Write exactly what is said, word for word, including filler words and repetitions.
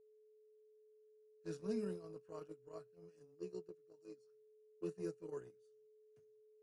His lingering on the project brought him in legal difficulties with the authorities.